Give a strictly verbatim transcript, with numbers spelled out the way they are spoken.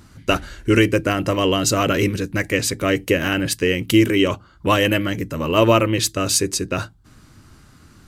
Yritetään tavallaan saada ihmiset näkemään se kaikkien äänestäjien kirjo, vai enemmänkin tavallaan varmistaa sit sitä